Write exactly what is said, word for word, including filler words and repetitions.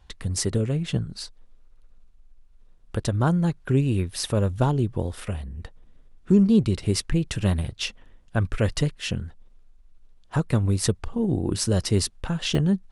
considerations. But a man that grieves for a valuable friend, who needed his patronage and protection, how can we suppose that his passionate